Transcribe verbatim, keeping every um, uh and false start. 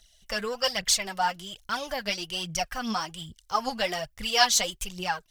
ರೋಗಲಕ್ಷಣವಾಗಿ ಅಂಗಗಳಿಗೆ ಜಖಮ್ಮಾಗಿ ಅವುಗಳ ಕ್ರಿಯಾಶೈಥಿಲ್ಯ